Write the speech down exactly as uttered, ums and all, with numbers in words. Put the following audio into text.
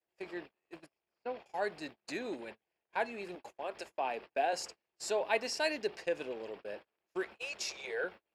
figured it was so hard to do, and how do you even quantify best? So I decided to pivot a little bit. For each year,